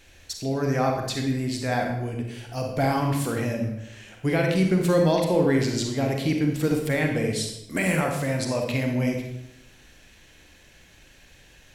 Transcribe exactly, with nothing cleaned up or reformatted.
explore the opportunities that would abound for him. We got to keep him for multiple reasons. We got to keep him for the fan base. Man, our fans love Cam Wake.